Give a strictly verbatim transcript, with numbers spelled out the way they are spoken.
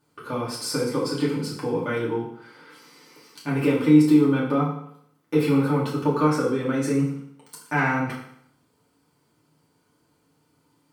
podcast. So there's lots of different support available. And again, please do remember, if you want to come onto the podcast, that would be amazing. And